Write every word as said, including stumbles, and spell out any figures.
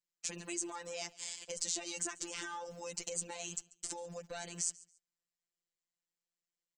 And the reason why I'm here is to show you exactly how wood is made for wood burnings.